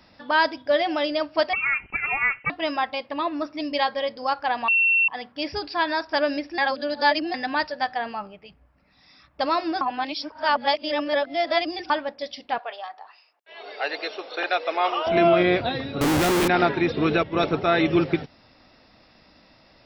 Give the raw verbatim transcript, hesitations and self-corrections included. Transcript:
બાદ ગળે મળીને ફતહ માટે તમામ મુસ્લિમ બિરાદરોએ દુઆ કરવામાં અને કેસુદ શાહના સર્વ મિસ્લાર ઉદુરદારીમાં નમાજ અદા કરવામાં આવી હતી. તમામ મુસ્લિમોની શુક્ર અબરાઈ રમઝાન હાલ વચ્ચે છૂટા પડ્યા હતા. આજે કેસુદ શહેરના તમામ મુસ્લિમોએ રમઝાન મહિનાના ત્રીસ રોજા પૂરા થતા ઈદ ઉલ ફિત્ર